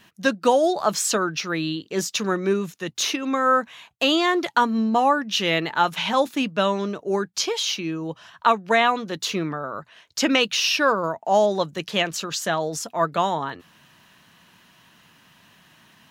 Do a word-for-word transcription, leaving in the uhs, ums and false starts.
The goal of surgery is to remove the tumor and a margin of healthy bone or tissue around the tumor to make sure all of the cancer cells are gone.